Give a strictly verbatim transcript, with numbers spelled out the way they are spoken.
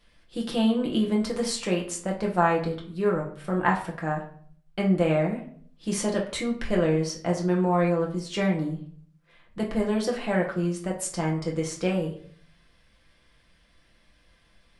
He came even to the straits that divided Europe from Africa, and there he set up two pillars as a memorial of his journey, the Pillars of Heracles that stand to this day.